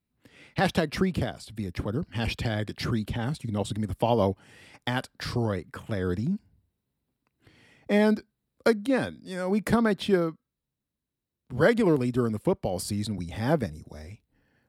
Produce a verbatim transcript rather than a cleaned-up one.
Hashtag TreeCast via Twitter. Hashtag TreeCast. You can also give me the follow at Troy Clarity. And again, you know, we come at you regularly during the football season. We have anyway.